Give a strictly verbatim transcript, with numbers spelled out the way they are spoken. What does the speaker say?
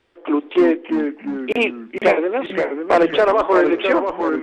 Cloutier, y Cárdenas para echar abajo la elección.